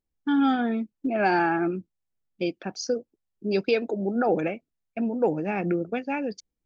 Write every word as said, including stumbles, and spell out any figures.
Ai, nên là để thật sự nhiều khi em cũng muốn đổi đấy, em muốn đổi ra là đường quét rác cho ch